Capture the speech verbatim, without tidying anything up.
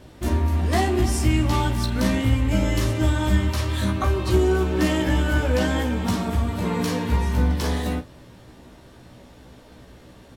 Let me see what spring is like on Jupiter and Mars.